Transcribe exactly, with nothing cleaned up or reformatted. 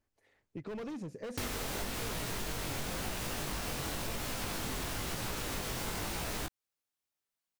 Y como dices, es